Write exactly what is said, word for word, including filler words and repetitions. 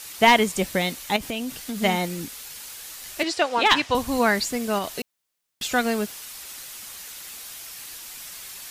that is different, I think, mm-hmm. than... I just don't want yeah. people who are single, struggling with